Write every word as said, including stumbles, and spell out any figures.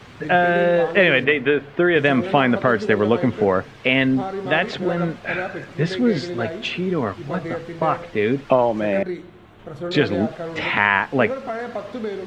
Uh, anyway, they, the three of them find the parts they were looking for, and that's when this was like Cheetor. What the fuck, dude? Oh man, just ta like